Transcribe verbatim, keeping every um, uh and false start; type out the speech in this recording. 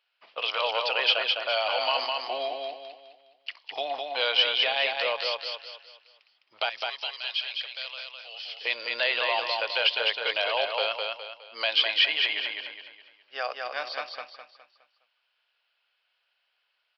Dat is wel wat er is. Uh, mam, mam, hoe hoe uh, zie jij dat bij mensen in Capelle in Nederland het beste kunnen helpen mensen in Syrië? Ja, ja, ja.